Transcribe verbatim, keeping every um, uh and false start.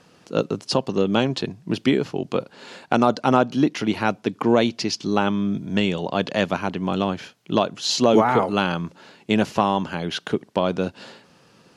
at the top of the mountain. It was beautiful, but and I'd and I'd literally had the greatest lamb meal I'd ever had in my life, like slow wow. cooked lamb in a farmhouse cooked by the